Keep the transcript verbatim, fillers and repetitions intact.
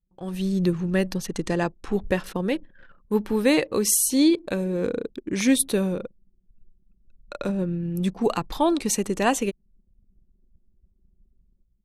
envie de vous mettre dans cet état-là pour performer, vous pouvez aussi euh, juste euh, euh, du coup apprendre que cet état-là, c'est